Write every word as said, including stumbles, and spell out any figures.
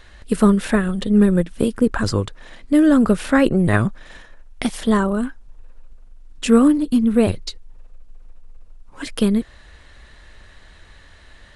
Yvonne frowned and murmured, vaguely puzzled, no longer frightened now. A flower? Drawn in red. What can it...